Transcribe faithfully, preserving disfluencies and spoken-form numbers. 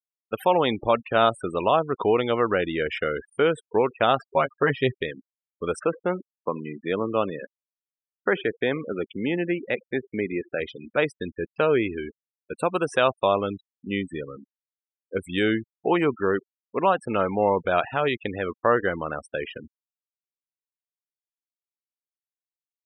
The following podcast is a live recording of a radio show first broadcast by Fresh F M with assistance from New Zealand On Air. Fresh F M is a community access media station based in Te Tauihu, the top of the South Island, New Zealand. If you or your group would like to know more about how you can have a program on our station,